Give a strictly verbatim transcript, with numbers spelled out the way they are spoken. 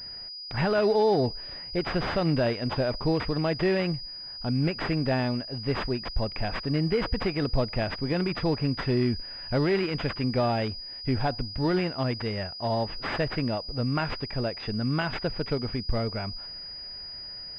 Hello all, it's a Sunday, and so of course what am I doing? I'm mixing down this week's podcast, and in this particular podcast we're going to be talking to a really interesting guy who had the brilliant idea of setting up the master collection, the master photography program.